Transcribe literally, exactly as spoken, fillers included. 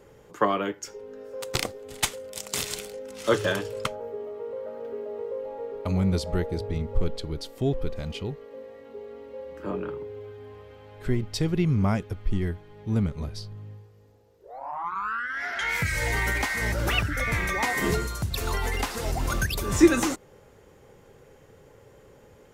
product. Okay. And when this brick is being put to its full potential, oh no, creativity might appear limitless. See, this is